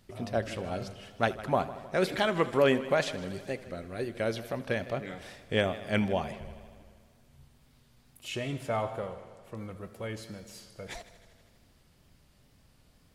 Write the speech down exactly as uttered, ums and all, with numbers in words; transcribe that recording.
contextualized, right? Come on. That was kind of a brilliant question when you think about it, right? You guys are from Tampa. Yeah. Yeah. And why? Shane Falco from The Replacements. That